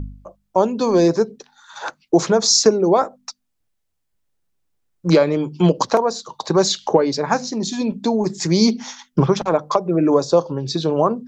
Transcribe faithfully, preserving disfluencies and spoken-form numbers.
underrated وفي نفس الوقت يعني مقتبس اقتباس كويس. انا حاسس ان سيزون اتنين و تلاتة ما كانوش على قدر الوثائق من سيزون واحد،